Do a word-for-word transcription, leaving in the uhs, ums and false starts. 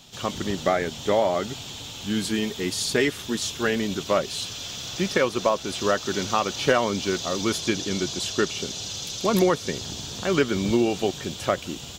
accompanied by a dog using a safe restraining device. Details about this record and how to challenge it are listed in the description. One more thing, I live in Louisville, Kentucky.